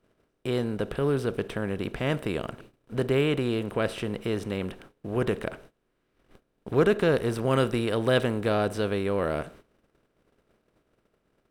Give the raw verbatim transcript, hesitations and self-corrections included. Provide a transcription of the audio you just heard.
in the Pillars of Eternity pantheon, the deity in question is named Boudica. Boudica is one of the eleven gods of Eora.